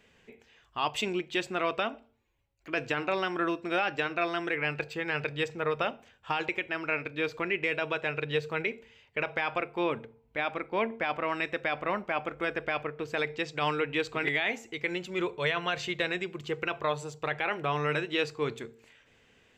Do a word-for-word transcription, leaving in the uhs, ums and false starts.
Option click చేసిన తర్వాత ఇక్కడ జనరల్ నెంబర్ అడుగుతుంది కదా, ఆ జనరల్ నెంబర్ ఇక్కడ ఎంటర్ చేయండి. ఎంటర్ చేసిన తర్వాత హాల్ టికెట్ నెంబర్ ఎంటర్ చేసుకోండి, డేట్ ఆఫ్ బర్త్ ఎంటర్ చేసుకోండి. ఇక్కడ paper code paper code paper one అయితే పేపర్ వన్, పేపర్ టూ అయితే పేపర్ టూ సెలెక్ట్ చేసి డౌన్లోడ్ చేసుకోండి గైస్. ఇక్కడ నుంచి మీరు ఓఎంఆర్ షీట్ అనేది ఇప్పుడు చెప్పిన ప్రాసెస్ ప్రకారం డౌన్లోడ్ అయితే చేసుకోవచ్చు.